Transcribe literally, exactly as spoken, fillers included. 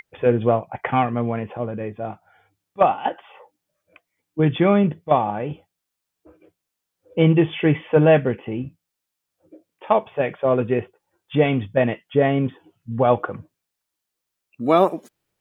episode as well. I can't remember when his holidays are. But we're joined by industry celebrity, top sexologist, James Bennett. James, welcome. Well,